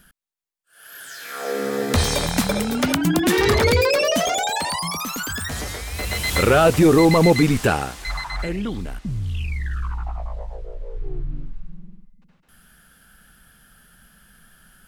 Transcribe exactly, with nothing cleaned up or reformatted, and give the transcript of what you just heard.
Radio Roma Mobilità è Luna.